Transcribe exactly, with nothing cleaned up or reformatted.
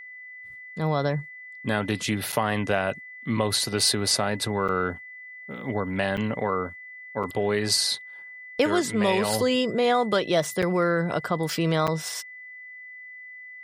No other. Now, did you find that most of the suicides were were men or or boys? It was male? Mostly male, but yes, there were a couple females.